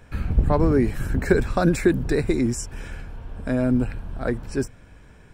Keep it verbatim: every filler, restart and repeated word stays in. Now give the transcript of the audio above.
probably a good hundred days, and I just